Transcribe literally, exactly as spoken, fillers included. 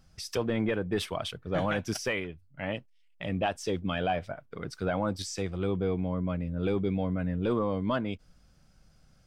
Still didn't get a dishwasher because I wanted to save, right? And that saved my life afterwards because I wanted to save a little bit more money and a little bit more money and a little bit more money.